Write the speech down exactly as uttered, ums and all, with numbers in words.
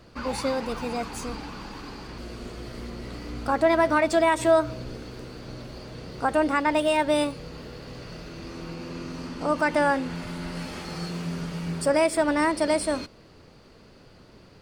বসেও দেখে যাচ্ছে। কটন এবার ঘরে চলে আসো, কটন ঠান্ডা লেগে যাবে। ও কটন চলে এসো, মানে চলে এসো।